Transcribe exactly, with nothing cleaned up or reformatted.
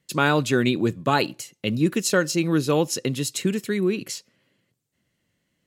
Smile journey with Byte, and you could start seeing results in just two to three weeks.